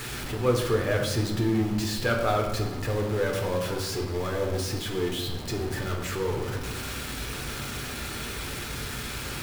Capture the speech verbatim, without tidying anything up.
was perhaps his duty to step out to the telegraph office and wire the situation to the comptroller.